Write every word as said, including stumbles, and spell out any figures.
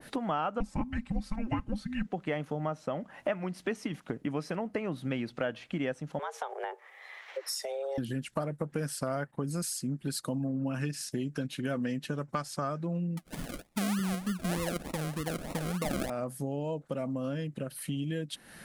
acostumado a saber que você não vai conseguir, porque a informação é muito específica e você não tem os meios para adquirir essa informação, né? Sim, a gente para para pensar coisas simples como uma receita. Antigamente era passado um da avó para a mãe, para a filha,